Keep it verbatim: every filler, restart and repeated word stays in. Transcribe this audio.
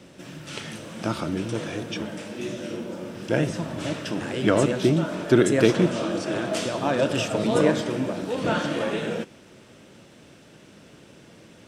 Den können wir nicht, der hat schon. Nein. So, der hat schon. Nein, ja, das Ding. Der Deckel. Ah ja, das ist von mir.